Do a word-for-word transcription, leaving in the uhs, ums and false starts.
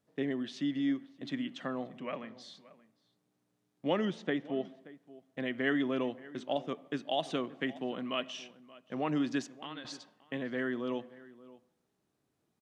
they may receive you into the eternal dwellings. One who is faithful in a very little is also, is also faithful in much, and one who is dishonest in a very little